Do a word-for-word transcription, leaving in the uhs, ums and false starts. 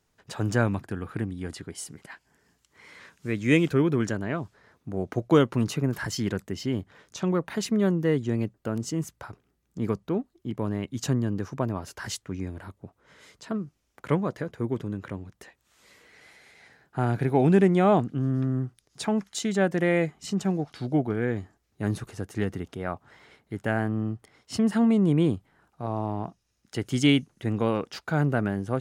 전자음악들로 흐름이 이어지고 있습니다. 왜 유행이 돌고 돌잖아요. 뭐 복고 열풍이 최근에 다시 일었듯이 천구백팔십 년대에 유행했던 신스팝, 이것도 이번에 이천 년대 후반에 와서 다시 또 유행을 하고, 참 그런 것 같아요. 돌고 도는 그런 것들. 아, 그리고 오늘은요 음, 청취자들의 신청곡 두 곡을 연속해서 들려드릴게요. 일단 심상민 님이 어, 제 디제이 된 거 축하한다면서